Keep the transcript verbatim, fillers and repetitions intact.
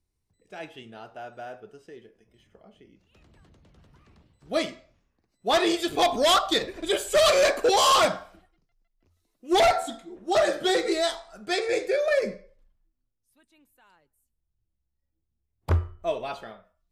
It's actually not that bad, but the Sage, I think, is trashy. Wait! Why did he just pop Rocket? I just saw it at quad! What? What is Baby Baby doing? Switching sides. Oh, last round.